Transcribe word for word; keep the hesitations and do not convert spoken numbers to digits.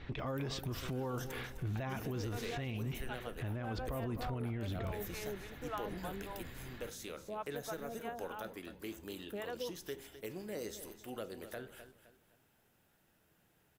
artists before that was a thing, and that was probably twenty years ago. El aserradero portátil Big Mill consiste en una estructura de metal